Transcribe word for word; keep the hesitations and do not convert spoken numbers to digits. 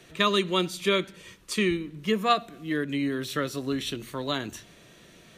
Kelly once joked to give up your New Year's resolution for Lent.